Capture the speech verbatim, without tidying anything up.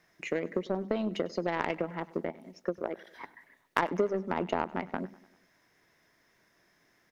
drink or something just so that I don't have to dance, because like I, this is my job, my fun.